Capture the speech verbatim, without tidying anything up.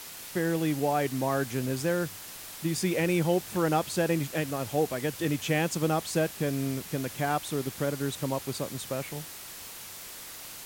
fairly wide margin. Is there, do you see any hope for an upset? Any, not hope, I guess, any chance of an upset? Can, can the Caps or the Predators come up with something special?